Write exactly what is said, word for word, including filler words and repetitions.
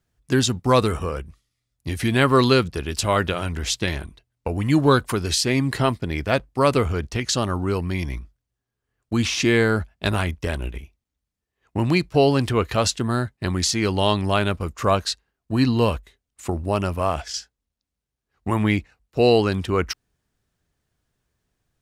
There's a brotherhood. If you never lived it, it's hard to understand. But when you work for the same company, that brotherhood takes on a real meaning. We share an identity. When we pull into a customer and we see a long lineup of trucks, we look for one of us. When we pull into a